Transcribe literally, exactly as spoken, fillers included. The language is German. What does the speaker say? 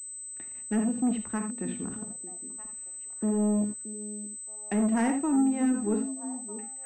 Lass es mich praktisch machen. Mm, Ein Teil von mir wusste